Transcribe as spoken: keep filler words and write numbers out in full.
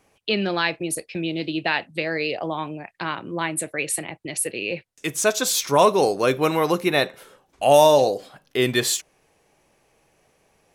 in the live music community that vary along um, lines of race and ethnicity. It's such a struggle, like when we're looking at all industry